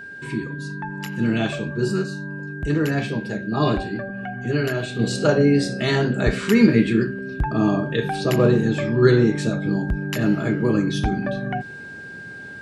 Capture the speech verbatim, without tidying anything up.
fields: international business, international technology, international studies, and a free major uh, if somebody is really exceptional and a willing student.